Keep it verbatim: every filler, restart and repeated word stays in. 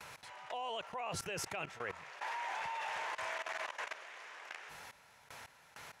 all across this country.